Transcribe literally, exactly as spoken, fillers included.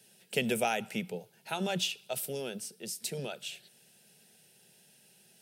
can divide people? How much affluence is too much?